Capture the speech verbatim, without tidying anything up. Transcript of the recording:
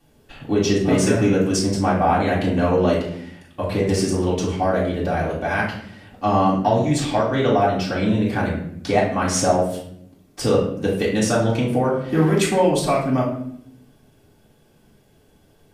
which is basically okay. like listening to my body. I can know like, okay, this is a little too hard. I need to dial it back. Um, I'll use heart rate a lot in training to kind of get myself to the fitness I'm looking for. Yeah, Rich Roll was talking about